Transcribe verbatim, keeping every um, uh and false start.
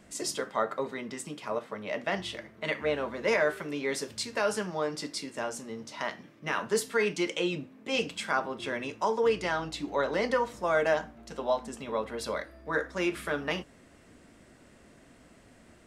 sister park over in Disney California Adventure, and it ran over there from the years of two thousand one to two thousand ten. Now, this parade did a big travel journey all the way down to Orlando, Florida, to the Walt Disney World Resort, where it played from nineteen